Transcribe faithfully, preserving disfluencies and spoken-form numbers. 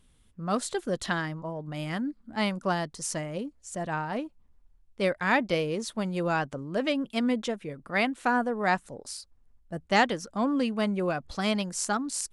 "Most of the time, old man, I am glad to say," said I. "There are days when you are the living image of your grandfather Raffles, but that is only when you are planning some